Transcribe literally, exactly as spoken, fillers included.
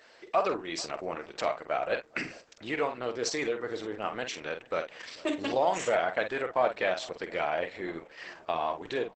The other reason I wanted to talk about it, you don't know this either because we've not mentioned it, but long back I did a podcast with a guy who uh, we did